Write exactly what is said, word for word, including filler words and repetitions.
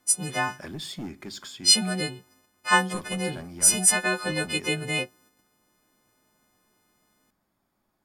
Eller psykisk syk, så at man trenger hjelp for å komme videre.